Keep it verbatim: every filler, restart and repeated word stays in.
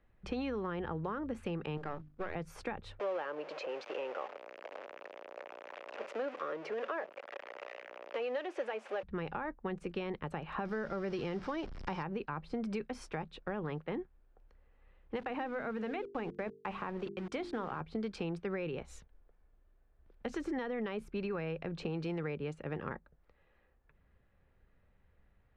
Continue the line along the same angle, whereas stretch will allow me to change the angle. Let's move on to an arc. Now you notice as I select my arc, once again, as I hover over the endpoint, I have the option to do a stretch or a lengthen. And if I hover over the midpoint grip, I have the additional option to change the radius. This is another nice speedy way of changing the radius of an arc.